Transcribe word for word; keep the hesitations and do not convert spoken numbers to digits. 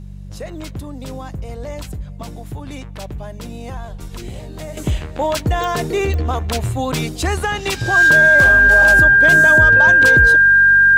Cheni tu ni waeleze Magufuli kapania Bodadi Magufuli cheza nipone Sopenda wabanecha